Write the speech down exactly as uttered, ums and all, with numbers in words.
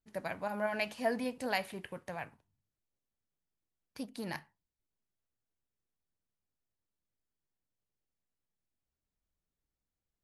করতে পারবো, আমরা অনেক হেলদি একটা লাইফ লিড করতে পারবো। ঠিক কি না?